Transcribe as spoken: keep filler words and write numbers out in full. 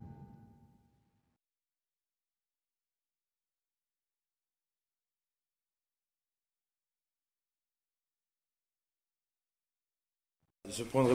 Je prendrai